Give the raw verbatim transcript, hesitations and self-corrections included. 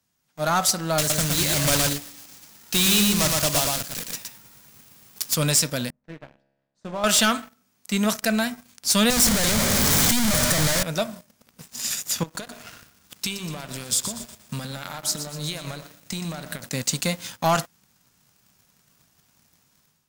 और आप सल्लल्लाहु अलैहि वसल्लम ये अमल तीन मरतबा करते थे सोने से पहले। सुबह और शाम तीन वक्त करना है, सोने से पहले तीन वक्त करना है, मतलब थूककर तीन बार जो है उसको मलना। आप सल्लल्लाहु अलैहि वसल्लम ये अमल तीन बार करते हैं, ठीक है। और